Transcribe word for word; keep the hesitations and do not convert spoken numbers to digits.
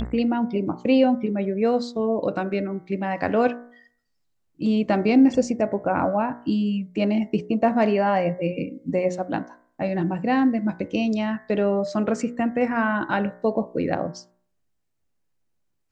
clima, un clima frío, un clima lluvioso o también un clima de calor. Y también necesita poca agua y tienes distintas variedades de, de esa planta. Hay unas más grandes, más pequeñas, pero son resistentes a, a los pocos cuidados.